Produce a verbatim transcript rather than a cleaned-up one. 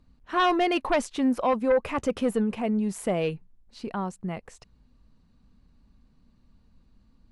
How many questions of your catechism can you say? She asked next.